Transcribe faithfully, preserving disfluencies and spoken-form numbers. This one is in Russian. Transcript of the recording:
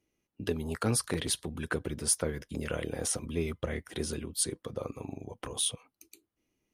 Доминиканская Республика предоставит Генеральной Ассамблее проект резолюции по данному вопросу.